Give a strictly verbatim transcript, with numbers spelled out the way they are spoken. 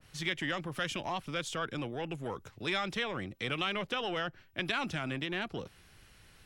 to get your young professional off to that start in the world of work. Leon Tailoring, eight oh nine North Delaware, and downtown Indianapolis.